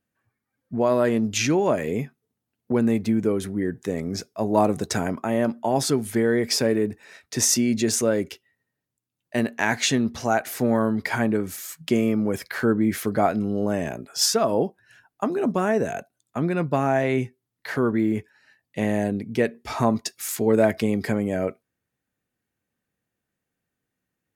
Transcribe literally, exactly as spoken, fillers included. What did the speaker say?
while I enjoy when they do those weird things a lot of the time, I am also very excited to see just like an action platform kind of game with Kirby Forgotten Land. So I'm going to buy that. I'm going to buy Kirby and get pumped for that game coming out.